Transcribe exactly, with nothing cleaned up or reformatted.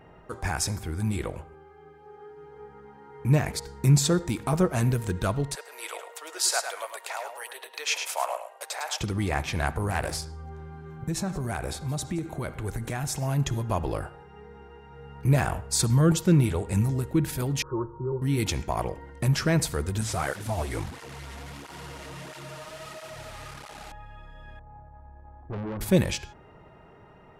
for passing through the needle. Next, insert the other end of the double-tip needle through the septum of the calibrated addition funnel attached to the reaction apparatus. This apparatus must be equipped with a gas line to a bubbler. Now, submerge the needle in the liquid-filled short-seal reagent bottle and transfer the desired volume. When you are finished,